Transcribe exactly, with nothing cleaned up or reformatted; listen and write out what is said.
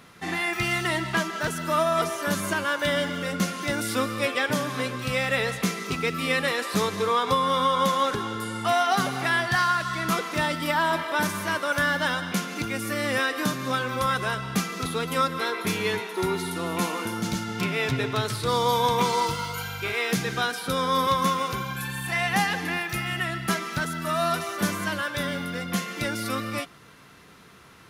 Me vienen tantas cosas a la mente, pienso que ya no me quieres y que tienes otro amor. Ojalá que no te haya pasado nada y que sea yo tu almohada, tu sueño también tu sol. ¿Qué te pasó? ¿Qué te pasó? Se me vienen tantas cosas a la mente, pienso que